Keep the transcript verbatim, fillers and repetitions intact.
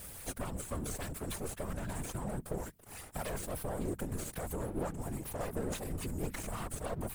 Comes from San Francisco International Airport. At S F O, you can discover award-winning flavors and unique shops like